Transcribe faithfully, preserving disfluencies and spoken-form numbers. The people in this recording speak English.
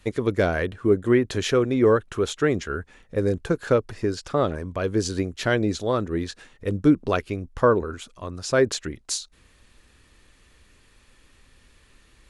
Think of a guide who agreed to show New York to a stranger and then took up his time by visiting Chinese laundries and bootblacking parlors on the side streets.